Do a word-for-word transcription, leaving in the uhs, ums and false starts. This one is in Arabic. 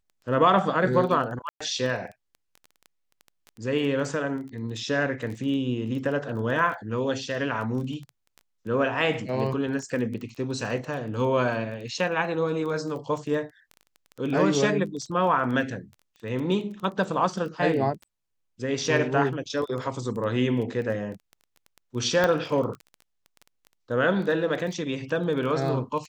انا بعرف عارف برضو عن انواع الشعر. زي مثلا ان الشعر كان فيه ليه ثلاث انواع، اللي هو الشعر العمودي، اللي هو العادي اللي اه. كل الناس كانت بتكتبه ساعتها، اللي هو الشعر العادي اللي هو ليه وزن وقافية، اللي هو ايوه الشعر اللي ايوه. بنسمعه عامة، فاهمني، حتى في العصر ايوه الحالي، عارف. زي الشعر بتاع مظبوط. أحمد شوقي وحافظ إبراهيم وكده يعني. والشعر الحر، تمام، ده اللي ما كانش بيهتم بالوزن اه. والقافية